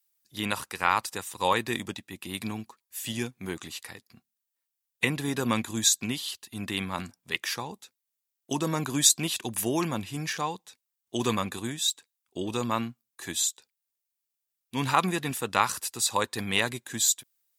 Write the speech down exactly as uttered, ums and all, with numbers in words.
je nach Grad der Freude über die Begegnung vier Möglichkeiten. Entweder man grüßt nicht, indem man wegschaut, oder man grüßt nicht, obwohl man hinschaut, oder man grüßt, oder man küsst. Nun haben wir den Verdacht, dass heute mehr geküsst